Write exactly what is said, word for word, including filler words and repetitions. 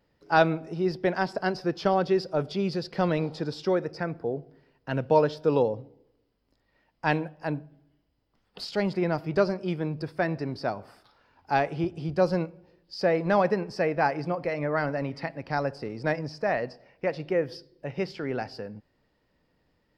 Um, he's been asked to answer the charges of Jesus coming to destroy the temple and abolish the law. And, and strangely enough, he doesn't even defend himself. Uh, he, he doesn't say, no, I didn't say that. He's not getting around any technicalities. No, instead, he actually gives a history lesson.